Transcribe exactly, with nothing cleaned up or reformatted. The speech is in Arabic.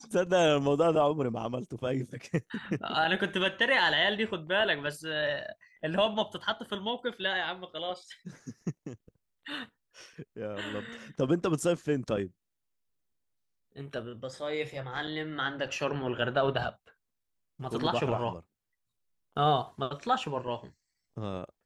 تصدق الموضوع ده عمري ما عملته في اي مكان. انا كنت بتريق على العيال دي، خد بالك، بس آه، اللي هم بتتحط في الموقف، لا يا عم خلاص. يا الله. طب انت بتصيف فين طيب؟ انت بتصيف يا معلم، عندك شرم والغردقه ودهب، ما كله تطلعش بحر براهم. احمر. اه، ما تطلعش براهم. اه.